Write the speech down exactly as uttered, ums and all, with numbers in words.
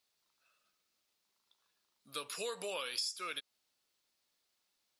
The poor boy stood